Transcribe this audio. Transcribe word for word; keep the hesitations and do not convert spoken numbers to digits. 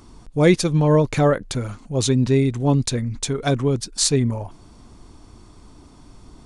Weight of moral character was indeed wanting to Edward Seymour.